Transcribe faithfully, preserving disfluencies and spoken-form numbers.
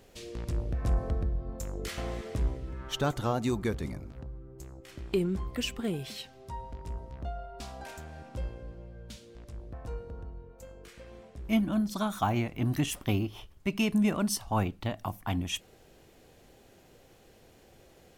Stadtradio Göttingen. Im Gespräch. In unserer Reihe Im Gespräch begeben wir uns heute auf eine